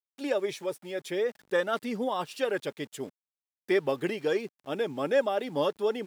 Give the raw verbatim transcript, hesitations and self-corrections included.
કેટલી અવિશ્વસનીય છે તેનાથી હું આશ્ચર્યચકિત છું. તે બગડી ગઈ અને મને મારી મહત્ત્વની